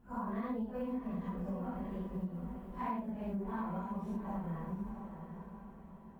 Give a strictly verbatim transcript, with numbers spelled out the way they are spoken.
ก่อนหน้านี้ก็ยังเห็นทำตัวปกติดีใครจะไปรู้ล่ะว่าเขาคิดตอนนั้น